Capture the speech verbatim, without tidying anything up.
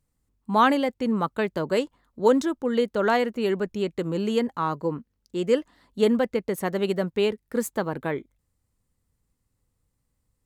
மாநிலத்தின் மக்கள் தொகை ஒன்று புள்ளி தொள்ளாயிரத்தி எழுபத்தி எட்டு மில்லியன் ஆகும், இதில் எண்பத்தெட்டு சதவிகிதம் பேர் கிறிஸ்தவர்கள்.